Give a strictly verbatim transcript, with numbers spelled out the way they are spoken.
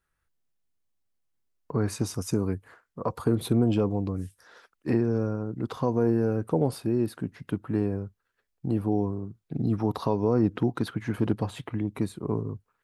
Ouais, c'est ça, c'est vrai. Après une semaine, j'ai abandonné. Et euh, le travail, euh, comment c'est? Est-ce que tu te plais euh, niveau, euh, niveau travail et tout? Qu'est-ce que tu fais de particulier? Qu'est-ce- euh,